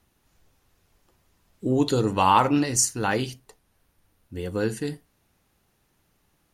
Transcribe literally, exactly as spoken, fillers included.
Oder waren es vielleicht Werwölfe?